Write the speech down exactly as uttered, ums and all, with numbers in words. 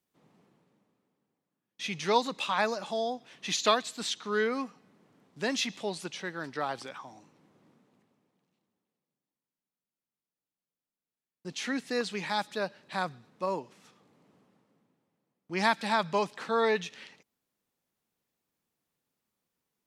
She drills a pilot hole, she starts the screw, then she pulls the trigger and drives it home. The truth is we have to have both. We have to have both courage